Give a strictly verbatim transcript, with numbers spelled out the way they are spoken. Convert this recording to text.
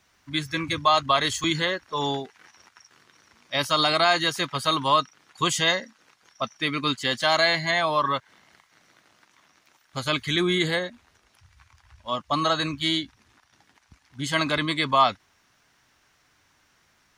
बीस दिन के बाद बारिश हुई है तो ऐसा लग रहा है जैसे फसल बहुत खुश है, पत्ते बिल्कुल चहचहा रहे हैं और फसल खिली हुई है। और पंद्रह दिन की भीषण गर्मी के बाद